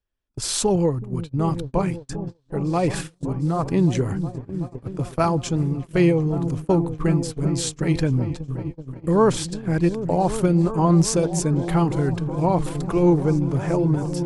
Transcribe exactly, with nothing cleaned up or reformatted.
The sword would not bite, her life would not injure, but the falchion failed the folk prince when straightened. Erst had it often onsets encountered, oft cloven the helmet,